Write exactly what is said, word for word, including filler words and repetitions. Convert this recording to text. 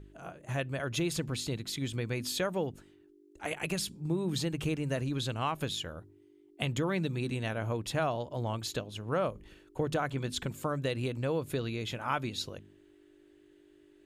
uh, had, or Jason Burstyn, excuse me, made several, I, I guess, moves indicating that he was an officer, and during the meeting at a hotel along Stelzer Road. Court documents confirmed that he had no affiliation, obviously,